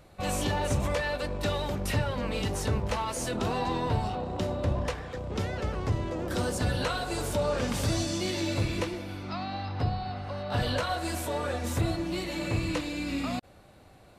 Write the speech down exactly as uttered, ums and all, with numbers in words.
This lasts forever, don't tell me it's impossible, 'cause I love you for infinity. I love you for infinity.